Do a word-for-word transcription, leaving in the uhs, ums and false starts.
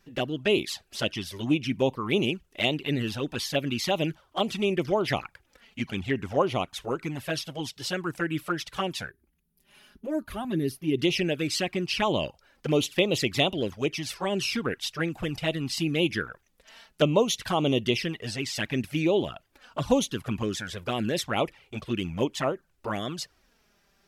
double bass, such as Luigi Boccherini and, in his Opus seventy-seven, Antonin Dvorak. You can hear Dvorak's work in the festival's December thirty-first concert. More common is the addition of a second cello, the most famous example of which is Franz Schubert's String Quintet in C major. The most common addition is a second viola. A host of composers have gone this route, including Mozart, Brahms,